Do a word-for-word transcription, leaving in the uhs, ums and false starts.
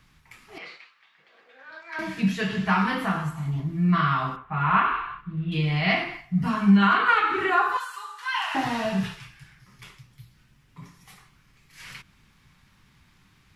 I przeczytamy całe zdanie. Małpa je banana. Brawo, super!